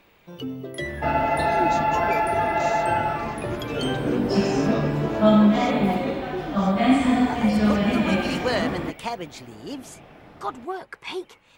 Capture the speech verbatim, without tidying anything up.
Got the wiggly worm and the cabbage leaves. Good work, Peek.